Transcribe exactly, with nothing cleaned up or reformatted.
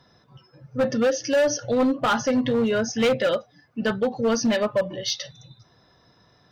With Whistler's own passing two years later, the book was never published.